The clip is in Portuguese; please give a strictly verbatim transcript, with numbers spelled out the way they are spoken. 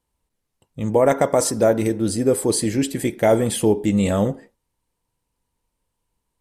Embora a capacidade reduzida fosse justificável em sua opinião